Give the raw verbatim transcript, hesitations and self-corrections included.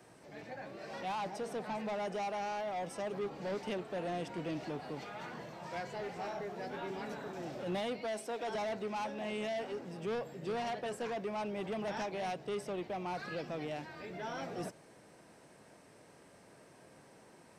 यहाँ अच्छे से फॉर्म भरा जा रहा है और सर भी बहुत हेल्प कर रहे हैं स्टूडेंट लोग को। पैसा ज़्यादा डिमांड नहीं, नहीं पैसे का ज़्यादा डिमांड नहीं है, जो जो है पैसे का डिमांड मीडियम रखा गया है, तेईस सौ रुपया मात्र रखा गया है।